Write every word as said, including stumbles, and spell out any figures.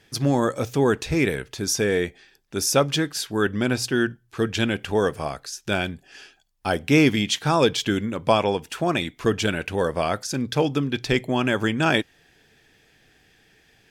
It's more authoritative to say the subjects were administered Progenitoravox than I gave each college student a bottle of twenty Progenitoravox and told them to take one every night.